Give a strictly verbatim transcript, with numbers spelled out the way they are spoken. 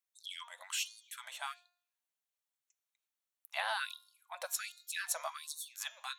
Die Übergangsstiege für mich haben. Ja, und da zeigen sie seltsamerweise von Simba